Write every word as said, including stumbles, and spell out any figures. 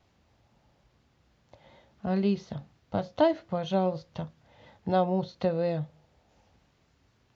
алиса поставь пожалуйста на муз тв